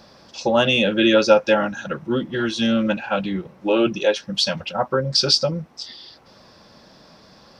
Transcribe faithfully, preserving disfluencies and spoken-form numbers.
plenty of videos out there on how to root your Zoom and how to load the Ice Cream Sandwich operating system.